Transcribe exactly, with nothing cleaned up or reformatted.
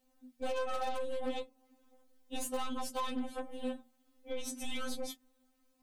Estamos tan familia, mis tíos,